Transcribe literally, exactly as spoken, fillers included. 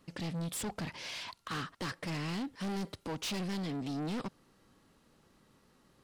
krevní cukr. A také hned po červeném víně